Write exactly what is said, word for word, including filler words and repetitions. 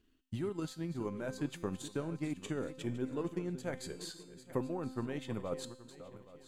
You're listening to a message from Stonegate Church in Midlothian, Texas. For more information about